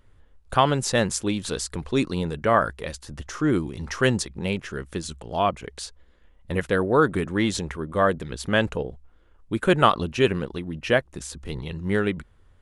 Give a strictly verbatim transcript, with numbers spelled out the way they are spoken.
Common sense leaves us completely in the dark as to the true intrinsic nature of physical objects, and if there were good reason to regard them as mental, we could not legitimately reject this opinion merely because